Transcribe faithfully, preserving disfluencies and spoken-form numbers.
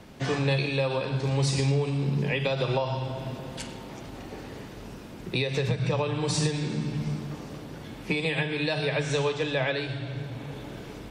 إلا وأنتم مسلمون. عباد الله، ليتفكر المسلم في نعم الله عز وجل عليه